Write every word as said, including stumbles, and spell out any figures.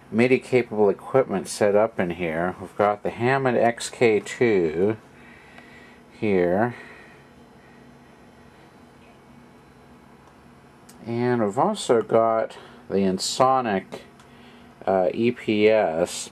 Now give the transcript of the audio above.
MIDI capable equipment set up in here. We've got the Hammond X K two here. And we've also got the Ensoniq uh, E P S.